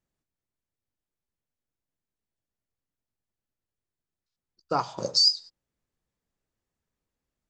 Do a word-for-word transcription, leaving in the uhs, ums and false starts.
صح يا اسطى.